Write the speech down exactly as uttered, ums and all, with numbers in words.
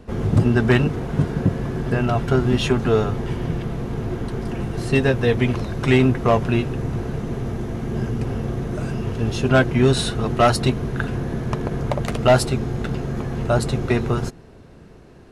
in the bin. Then after we should uh, see that they have been cleaned properly. And we should not use uh, plastic plastic plastic papers.